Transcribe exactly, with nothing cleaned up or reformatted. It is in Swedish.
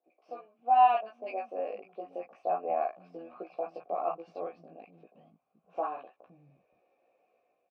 Så världens snyggaste glitterständiga kostym, skyltfönster på Other Stories nu gick förbi. Värdet. Mm.